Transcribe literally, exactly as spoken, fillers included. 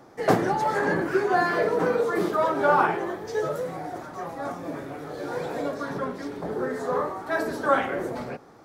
Pretty strong guy. Pretty strong too. Pretty strong. Test the strength.